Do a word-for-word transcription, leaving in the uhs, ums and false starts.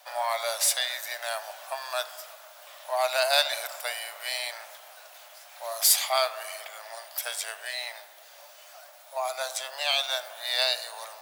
وعلى سيدنا محمد وعلى آله الطيبين وأصحابه المنتجبين وعلى جميع الأنبياء والمرسلين.